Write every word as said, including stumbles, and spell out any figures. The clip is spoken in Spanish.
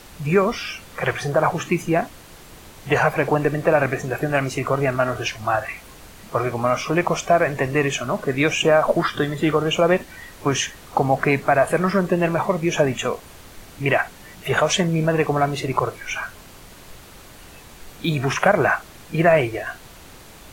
Dios, que representa la justicia, deja frecuentemente la representación de la misericordia en manos de su madre. Porque como nos suele costar entender eso, ¿no? Que Dios sea justo y misericordioso a la vez, pues como que para hacernoslo entender mejor, Dios ha dicho, mira, fijaos en mi madre como la misericordiosa. Y buscarla, ir a ella.